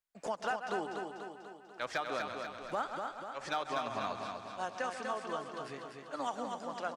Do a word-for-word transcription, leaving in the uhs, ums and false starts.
O contrato do... É o final do ano. É o final do ano, Ronaldo. Até o final do ano, tô vendo. Eu não arrumo um contrato.